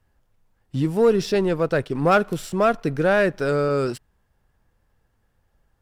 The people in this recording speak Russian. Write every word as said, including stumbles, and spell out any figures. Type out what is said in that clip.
Его решение в атаке. Маркус Смарт играет... Э,